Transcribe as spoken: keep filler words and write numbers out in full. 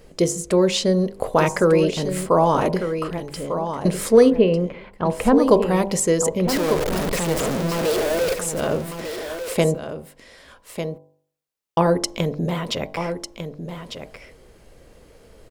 distortion, quackery, distortion, and fraud, quackery, and fraud, inflating alchemical practices into kind of mix of, fan, of fan, art and magic, art and magic.